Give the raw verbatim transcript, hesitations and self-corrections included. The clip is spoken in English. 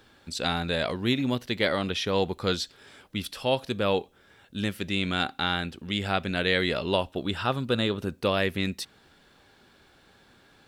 And uh, I really wanted to get her on the show because we've talked about lymphedema and rehab in that area a lot, but we haven't been able to dive into